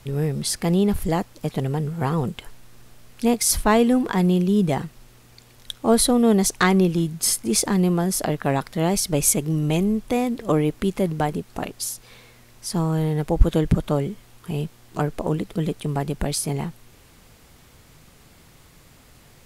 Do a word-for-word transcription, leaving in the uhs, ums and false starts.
worms. Kanina flat, ito naman round. Next, phylum Annelida. Also known as annelids, these animals are characterized by segmented or repeated body parts. So, napuputol-putol, okay? Or paulit-ulit yung body parts nila.